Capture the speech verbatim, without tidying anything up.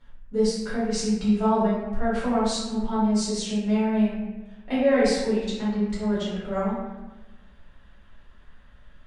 this courtesy devolving perforce upon his sister Marian, a very sweet and intelligent girl.